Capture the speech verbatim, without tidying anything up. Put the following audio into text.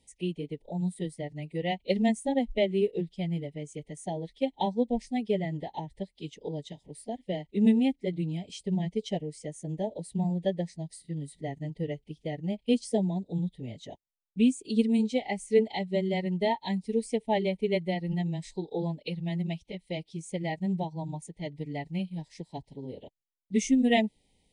qeyd edib. Onun sözlərinə görə, Ermənistan rəhbərliyi ölkəni ilə vəziyyətə salır ki, ağlı başına gələndə artıq gec olacaq. Ruslar və ümumiyyətlə dünya ictimaiyyəti Çar Rusiyasında Osmanlıda daşnaq sütun üzvlərinin törətdiklərini heç zaman unutmayacaq. Biz iyirminci əsrin əvvəllərində anti-Rusiya fəaliyyəti ilə dərindən məşğul olan erməni məktəb və kilsələrinin bağlanması tədbirlərini yaxşı xatırlayırıq. Düşünmürəm